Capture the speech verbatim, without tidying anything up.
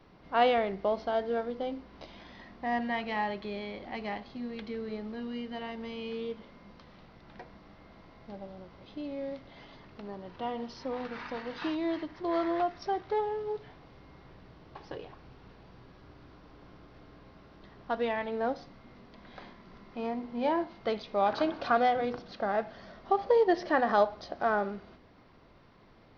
I ironed both sides of everything. And I gotta get, I got Huey, Dewey, and Louie that I made. Another one over here. And then a dinosaur that's over here that's a little upside down. So yeah. I'll be ironing those. And yeah, thanks for watching. Comment, rate, subscribe. Hopefully this kind of helped. Um,